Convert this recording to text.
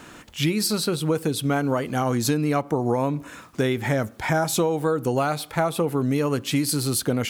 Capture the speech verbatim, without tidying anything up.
Jesus is with his men right now. He's in the upper room. They have Passover, the last Passover meal that Jesus is going to